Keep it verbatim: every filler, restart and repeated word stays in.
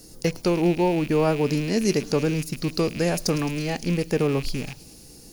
Héctor Hugo Ulloa Godínez, director del Instituto de Astronomía y Meteorología.